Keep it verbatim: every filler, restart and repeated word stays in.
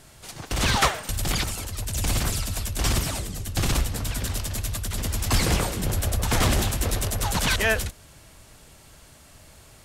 Get